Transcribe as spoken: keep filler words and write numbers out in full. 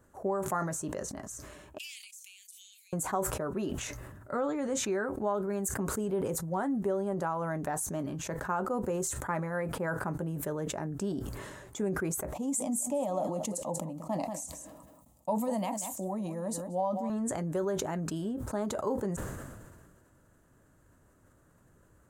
core pharmacy business and expands Walgreens' healthcare reach. Earlier this year, Walgreens completed its one billion dollars investment in Chicago-based primary care company Village M D to increase the pace and scale at which it's opening clinics. Over the next four years, Walgreens and Village M D plan to open